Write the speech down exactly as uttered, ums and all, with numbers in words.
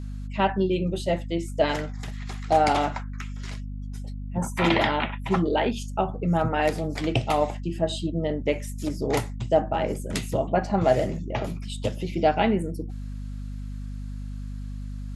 Kartenlegen beschäftigst, dann äh, hast du ja vielleicht auch immer mal so einen Blick auf die verschiedenen Decks, die so dabei sind. So, was haben wir denn hier? Die stöpfe ich wieder rein, die sind so